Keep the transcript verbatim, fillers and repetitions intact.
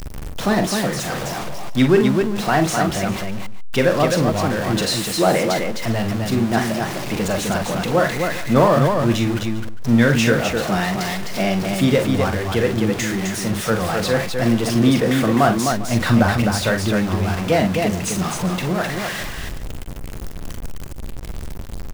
Plants, for example. You wouldn't, you wouldn't plant something, give it lots of water, and just flood it, and then do nothing, because that's not going to work. Nor would you nurture a plant and feed it water, give it nutrients and fertilizer, and then just leave it for months and come back and start doing all that again, because it's not going to work.